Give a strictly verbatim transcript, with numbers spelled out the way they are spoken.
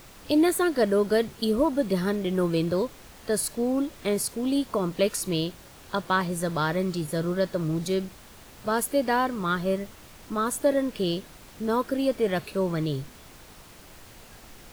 इन सां गॾोगॾु इहो बि ध्यानु ॾिनो वेंदो त स्कूल ऐं स्कूली कॉम्प्लेक्स में अपाहिज़ ॿारनि जी ज़रूरत मूजिबि वास्तेदार माहिर मास्तरनि खे नौकरीअ ते रखियो वञे।